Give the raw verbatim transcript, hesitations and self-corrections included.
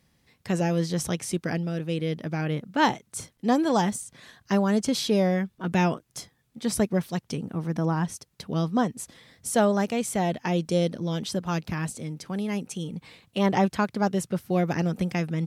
because I was just like super unmotivated about it. But nonetheless, I wanted to share about just like reflecting over the last twelve months. So like I said, I did launch the podcast in twenty nineteen, and I've talked about this before, but I don't think I've mentioned